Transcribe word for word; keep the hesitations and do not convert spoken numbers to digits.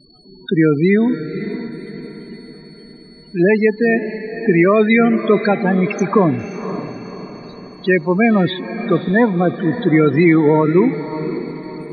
Τριωδίου λέγεται τριώδιον το κατανυκτικόν και επομένως το πνεύμα του τριωδίου όλου